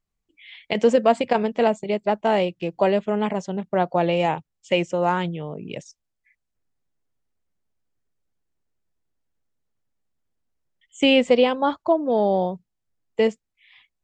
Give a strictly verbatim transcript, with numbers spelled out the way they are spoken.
Entonces, básicamente la serie trata de que cuáles fueron las razones por las cuales ella se hizo daño y eso. Sí, sería más como